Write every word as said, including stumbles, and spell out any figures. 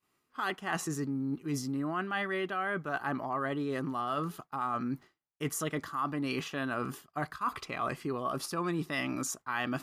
podcast is a, is new on my radar, but I'm already in love. Um, it's like a combination of a cocktail, if you will, of so many things I'm a